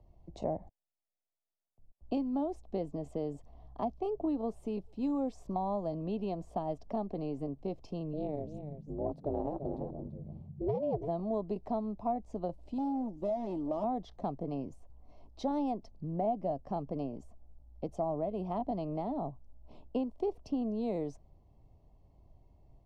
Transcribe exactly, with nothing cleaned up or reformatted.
In most businesses, I think we will see fewer small and medium-sized companies in fifteen years. What's going to happen to them? Many of them will become parts of a few very large companies, giant mega companies. It's already happening now. In fifteen years,